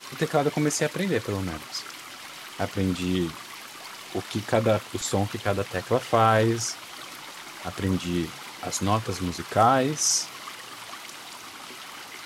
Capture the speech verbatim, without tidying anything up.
O teclado eu comecei a aprender, pelo menos. Aprendi o que cada, o som que cada tecla faz. Aprendi as notas musicais.